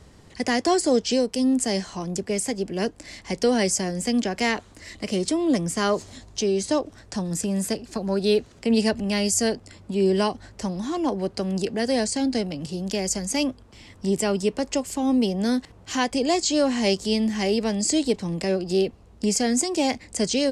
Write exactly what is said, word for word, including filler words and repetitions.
係大多數主要經濟行業嘅失業率係都係上升咗㗎。其中零售、住宿同膳食服務業，咁以及藝術、娛樂同康樂活動業咧都有相對明顯嘅上升。而就業不足方面啦，下跌咧主要係見喺運輸業同教育業，而上升嘅就主要